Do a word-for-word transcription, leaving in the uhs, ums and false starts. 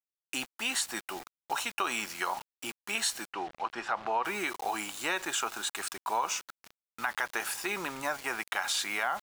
η πίστη του, όχι το ίδιο, η πίστη του ότι θα μπορεί ο ηγέτης ο θρησκευτικός να κατευθύνει μια διαδικασία